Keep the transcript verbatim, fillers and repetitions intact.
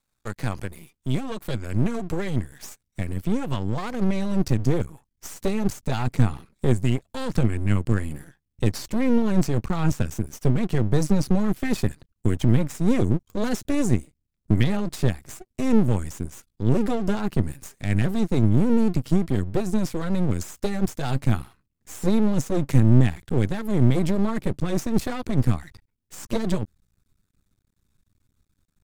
or company, you look for the no-brainers. And if you have a lot of mailing to do, Stamps dot com is the ultimate no-brainer. It streamlines your processes to make your business more efficient, which makes you less busy. Mail checks, invoices, legal documents, and everything you need to keep your business running with Stamps dot com. Seamlessly connect with every major marketplace and shopping cart. Schedule